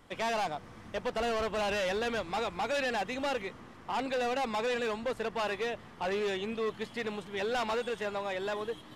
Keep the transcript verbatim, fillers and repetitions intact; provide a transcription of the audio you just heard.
கேட்குறாங்க எப்போ தலைவர் வர போகிறாரு. எல்லாமே மக மகளிர் அணி அதிகமாக இருக்குது. ஆண்களை விட மகளிர் அணி ரொம்ப சிறப்பாக இருக்குது. அது இந்து, கிறிஸ்டின், முஸ்லீம் எல்லா மதத்தை சேர்ந்தவங்க எல்லாம் வந்து